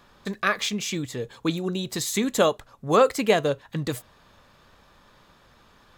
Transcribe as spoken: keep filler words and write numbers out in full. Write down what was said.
An action shooter where you will need to suit up, work together, and defend